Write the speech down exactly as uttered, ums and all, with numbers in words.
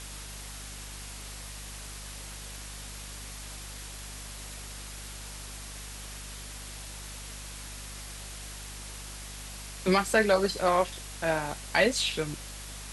Du machst da, glaube ich, auch äh, Eisschwimmen.